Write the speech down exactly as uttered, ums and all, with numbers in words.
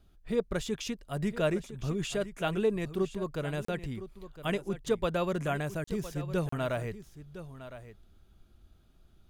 हे प्रशिक्षित अधिकारीच भविष्यात चांगले नेतृत्व करण्यासाठी आणि उच्च पदावर जाण्यासाठी सिद्ध होणार आहेत.